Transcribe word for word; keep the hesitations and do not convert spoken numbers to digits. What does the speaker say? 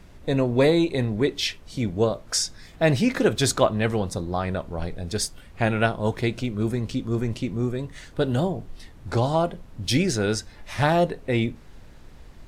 in a way in which he works. And he could have just gotten everyone to line up, right? And just handed out, okay, keep moving, keep moving, keep moving. But no, God, Jesus, had a